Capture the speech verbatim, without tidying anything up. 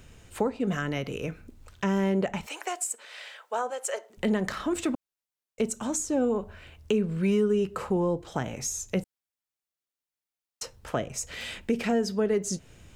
for humanity. And I think that's, while that's a, an uncomfortable, it's also a really cool place. It's a place because what it's